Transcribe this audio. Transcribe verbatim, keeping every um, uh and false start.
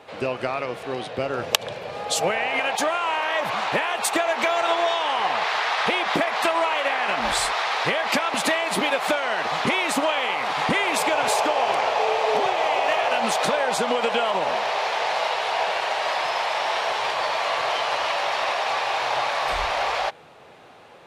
Delgado throws better. Swing and a drive. That's going to go to the wall. He picked the right Adams. Here comes Dansby to third. He's Wayne. He's going to score. Wayne Adams clears him with a double.